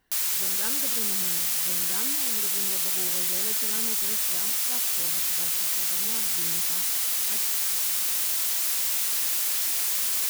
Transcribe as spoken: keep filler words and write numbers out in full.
והם גם מדברים מהר, והם גם מדברים לא ברור, אז הילד שלנו צריך גם לעקוב אחרי השפה, גם להבין אותה.